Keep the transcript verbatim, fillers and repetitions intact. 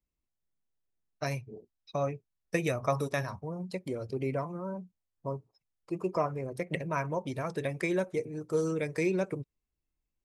Ê, thôi, tới giờ con tôi tan học á, chắc giờ tôi đi đón nó. Thôi, cứ cứ con đi là chắc để mai mốt gì đó tôi đăng ký lớp, cứ đăng ký lớp trung